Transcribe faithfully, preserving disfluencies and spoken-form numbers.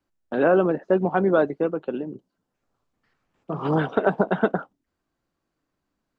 لا لما تحتاج محامي بعد كده بكلمني.